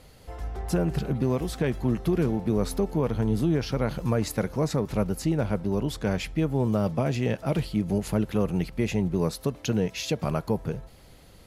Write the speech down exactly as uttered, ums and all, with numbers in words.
Цэнтр беларускай культуры ў Беластоку арганізуе шэраг майстар-класаў традыцыйнага беларускага śpiewu на базе архіву фальклорных песень Беластотчыны Сцяпана Копы.